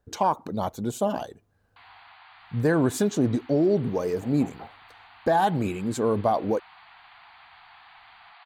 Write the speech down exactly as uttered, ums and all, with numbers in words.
talk but not to decide. They're essentially the old way of meeting. Bad meetings are about what